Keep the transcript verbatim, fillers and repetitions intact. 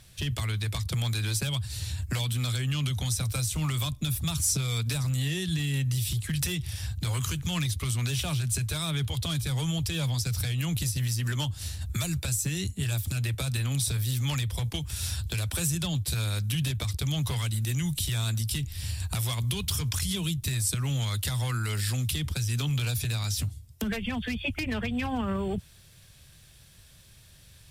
par le département des Deux-Sèvres lors d'une réunion de concertation le vingt-neuf mars dernier. Les difficultés de recrutement, l'explosion des charges, et cetera avaient pourtant été remontées avant cette réunion qui s'est visiblement mal passée et la FNADEPA dénonce vivement les propos de la présidente du département, Coralie Desnoux, qui a indiqué avoir d'autres priorités selon Carole Jonquet, présidente de la fédération. Nous avions sollicité une réunion au